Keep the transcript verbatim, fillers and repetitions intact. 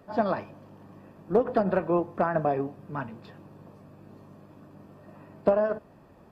लाई लोकतन्त्रको प्राणवायु मानिन्छ। तर